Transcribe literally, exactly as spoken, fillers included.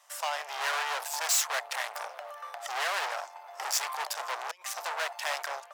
Find the area of this rectangle. The area is equal to the length of the rectangle